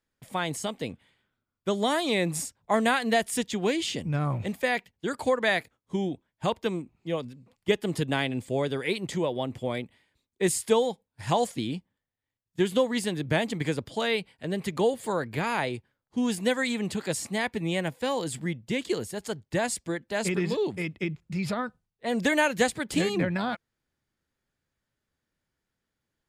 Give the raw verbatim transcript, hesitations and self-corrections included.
find something. The Lions are not in that situation. No. In fact, their quarterback who helped them, you know, get them to nine and four, they're eight and two at one point, is still healthy. There's no reason to bench him because of play, and then to go for a guy who has never even took a snap in the N F L is ridiculous. That's a desperate, desperate it is, move. It, it, these aren't, and they're not a desperate team. They're, they're not.